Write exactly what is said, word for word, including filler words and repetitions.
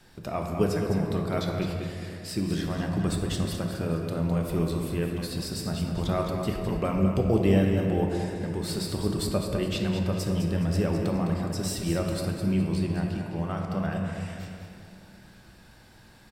A vůbec jako motorkář, abych si udržoval nějakou bezpečnost, tak to je moje filozofie, prostě se snažím pořád od těch problémů poodjet nebo, nebo se z toho dostat pryč, nemotat se někde mezi autama, nechat se svírat ostatními vozy v nějakých kolonách, to ne.